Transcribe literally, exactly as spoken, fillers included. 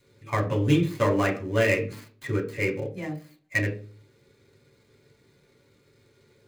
our beliefs are like legs to a table. Yes. And it